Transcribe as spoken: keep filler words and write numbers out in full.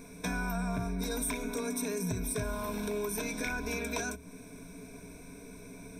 Eu sunt tot ce-ți lipsea, muzica din viață.